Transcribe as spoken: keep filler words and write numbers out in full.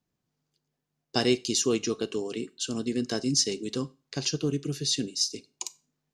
Parecchi suoi giocatori sono diventati in seguito calciatori professionisti.